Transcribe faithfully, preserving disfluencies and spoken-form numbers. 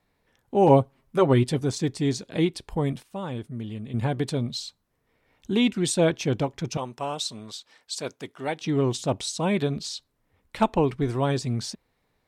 or the weight of the city's eight point five million inhabitants. Lead researcher Doctor John Parsons said the gradual subsidence, coupled with rising